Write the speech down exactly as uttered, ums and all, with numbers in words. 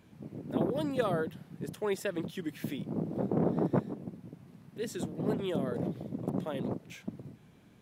Now one yard is twenty-seven cubic feet. This is one yard of pine mulch.